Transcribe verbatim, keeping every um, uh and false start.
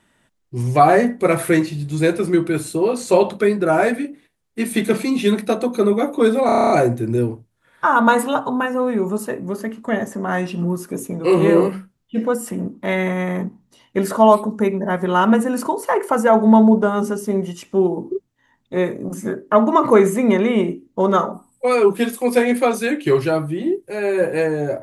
Vai pra frente de duzentas mil pessoas, solta o pendrive e fica fingindo que tá tocando alguma coisa lá, entendeu? Ah, mas, lá- mas ô, Will, você, você que conhece mais de música assim do que eu, Uhum. tipo assim, é, eles colocam o pendrive lá, mas eles conseguem fazer alguma mudança assim de tipo, é, alguma coisinha ali ou não? Ué, o que eles conseguem fazer, que eu já vi, é, é